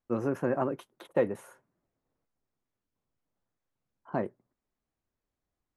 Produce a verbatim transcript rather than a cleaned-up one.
そう、それそれ、あの、き聞きたいです。はい。